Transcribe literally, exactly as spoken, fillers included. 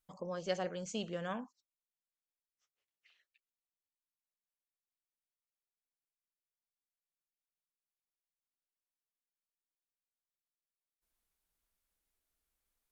como decías al principio, ¿no?